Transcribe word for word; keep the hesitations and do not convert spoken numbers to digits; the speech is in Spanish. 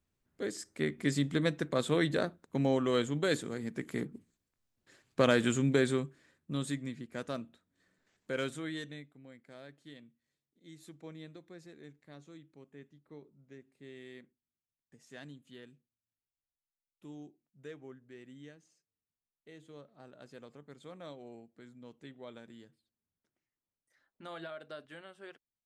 Pues que, que simplemente pasó y ya, como lo es un beso. Hay gente que para ellos un beso no significa tanto. Pero eso viene como de cada quien. Y suponiendo pues el, el caso hipotético de que te sean infiel, ¿tú devolverías eso a- hacia la otra persona o pues no te igualarías? No, la verdad, yo no soy